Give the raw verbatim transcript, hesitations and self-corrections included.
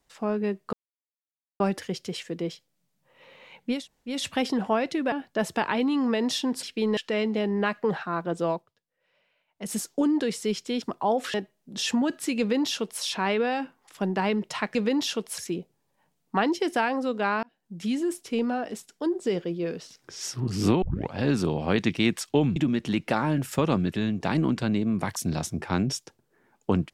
Folge goldrichtig für dich. Wir, wir sprechen heute über, dass bei einigen Menschen sich wie eine Stellen der Nackenhaare sorgt. Es ist undurchsichtig, auf eine schmutzige Windschutzscheibe von deinem Tacke Windschutz. Manche sagen sogar, dieses Thema ist unseriös. So, so, also heute geht's um, wie du mit legalen Fördermitteln dein Unternehmen wachsen lassen kannst und